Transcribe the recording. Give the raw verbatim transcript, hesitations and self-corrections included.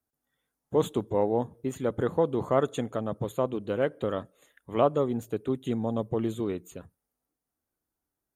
Поступово, після приходу Харченка на посаду директора, влада в інституті монополізується.